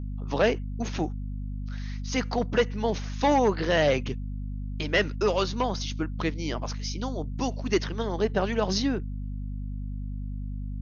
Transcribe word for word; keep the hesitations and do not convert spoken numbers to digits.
Vrai ou faux? C'est complètement faux, Greg. Et même heureusement, si je peux le prévenir, parce que sinon, beaucoup d'êtres humains auraient perdu leurs yeux.